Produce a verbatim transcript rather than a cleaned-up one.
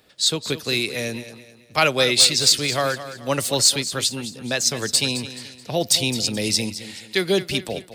so quickly. And by the way, she's a sweetheart, wonderful, sweet person. Met some of her team. The whole team is amazing. They're good people.